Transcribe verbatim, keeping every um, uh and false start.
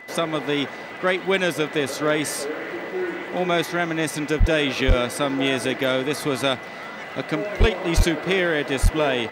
Some of the great winners of this race, almost reminiscent of Dejeur some years ago. This was a, a completely superior display.